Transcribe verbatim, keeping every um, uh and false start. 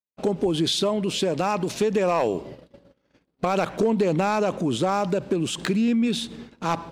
composição do Senado Federal para condenar a acusada pelos crimes a